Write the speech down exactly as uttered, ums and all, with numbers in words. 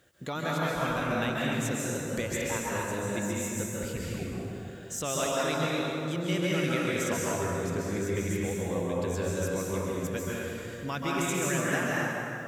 Going back to my point about making yourself the best athlete, this is the pinnacle. So, like, I mean, you're never going to get rid of soccer because it's the biggest sport in the world and deserves the sport it is. But my biggest thing around that